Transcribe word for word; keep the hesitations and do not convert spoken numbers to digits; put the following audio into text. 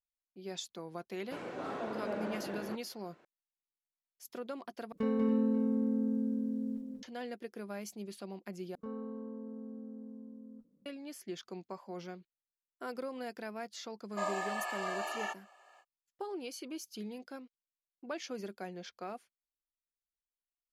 Я что, в отеле? Как меня сюда занесло? С трудом оторвав... Машинально прикрываясь невесомым одеялом. Отель не слишком похоже. Огромная кровать с шелковым бельем стального цвета. Вполне себе стильненько. Большой зеркальный шкаф.